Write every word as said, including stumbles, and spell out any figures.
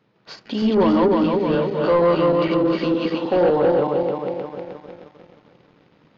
Steven is going to the hall.